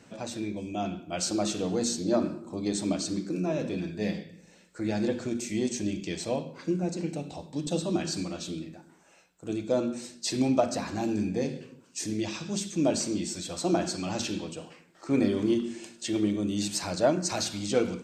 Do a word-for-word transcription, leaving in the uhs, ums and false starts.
하시는 것만 말씀하시려고 했으면 거기에서 말씀이 끝나야 되는데 그게 아니라 그 뒤에 주님께서 한 가지를 더 덧붙여서 말씀을 하십니다. 그러니까 질문받지 않았는데 주님이 하고 싶은 말씀이 있으셔서 말씀을 하신 거죠. 그 내용이 지금 읽은 이십사 장 사십이 절부터